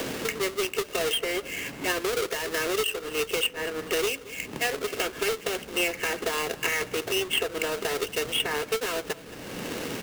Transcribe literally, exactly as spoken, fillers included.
ضمن اینکه فاحشه در مورد در نوار شمولی کشورمون داریم در استانهای ساکنی خزر، اردبیل، شمال آذربایجان شرقی و